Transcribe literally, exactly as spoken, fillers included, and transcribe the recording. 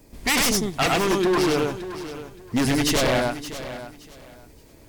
Песнь одну и ту же, не замечая